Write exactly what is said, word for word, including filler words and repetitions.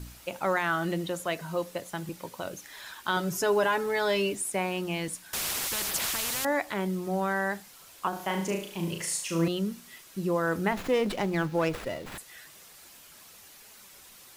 around and just like hope that some people close. Um, so what I'm really saying is the tighter and more authentic and extreme your message and your voice is,